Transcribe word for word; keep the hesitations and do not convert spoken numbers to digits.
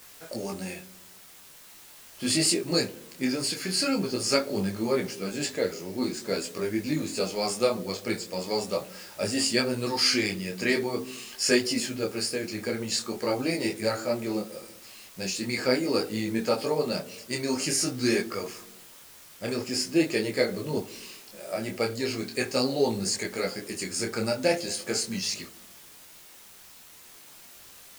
законы. То есть, если мы идентифицируем этот закон и говорим, что а здесь как же вы искать справедливость, аз воздам, у вас принцип аз воздам, а здесь явное нарушение, требую сойти сюда представителей кармического правления и архангела, значит, и Михаила, и Метатрона, и Мелхиседеков. А Мелхиседеки, они как бы, ну, они поддерживают эталонность как раз этих законодательств космических.